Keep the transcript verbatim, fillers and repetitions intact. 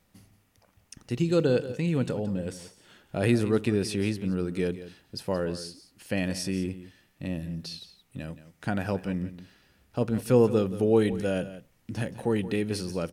Did he go to, I think he went to Ole Miss. Uh, he's a rookie this year. He's been really good as far as fantasy and, you know, kind of helping helping fill the void that, that Corey Davis has left.